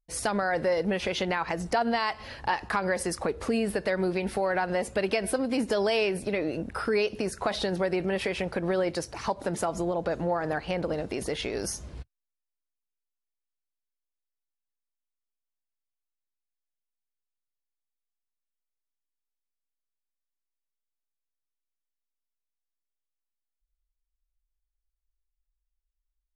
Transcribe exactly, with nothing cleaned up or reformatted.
Summer, the administration now has done that. Uh, Congress is quite pleased that they're moving forward on this. But again, some of these delays, you know, create these questions where the administration could really just help themselves a little bit more in their handling of these issues.